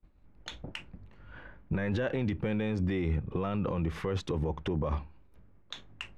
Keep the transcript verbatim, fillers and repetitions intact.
Niger Independence Day land on the first of October.